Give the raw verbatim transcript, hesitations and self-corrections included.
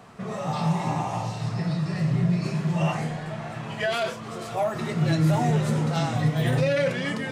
You guys, it's hard to get in that zone sometimes, man. Yeah, dude.